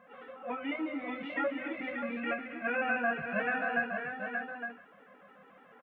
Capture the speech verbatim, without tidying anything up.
ومن شر النفاثات